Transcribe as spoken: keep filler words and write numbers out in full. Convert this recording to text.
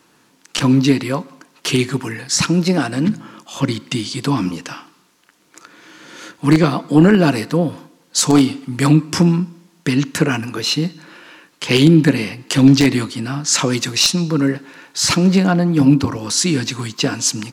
경제력, 계급을 상징하는 허리띠이기도 합니다. 우리가 오늘날에도 소위 명품 벨트라는 것이 개인들의 경제력이나 사회적 신분을 상징하는 용도로 쓰여지고 있지 않습니까?